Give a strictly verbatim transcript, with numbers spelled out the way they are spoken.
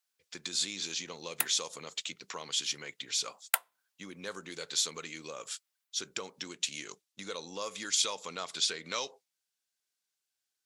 The disease is you don't love yourself enough to keep the promises you make to yourself. You would never do that to somebody you love. So don't do it to you. You got to love yourself enough to say, nope,